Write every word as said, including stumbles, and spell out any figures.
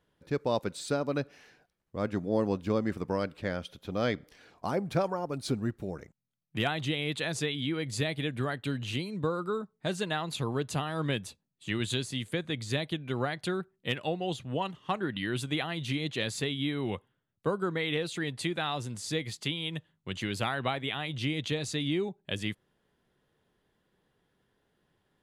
Tip-off at seven. Roger Warren will join me for the broadcast tonight. I'm Tom Robinson reporting. The I J H S A U Executive Director Jean Berger has announced her retirement. She was just the fifth Executive Director in almost one hundred years of the I J H S A U. Berger made history in two thousand sixteen when she was hired by the I J H S A U as the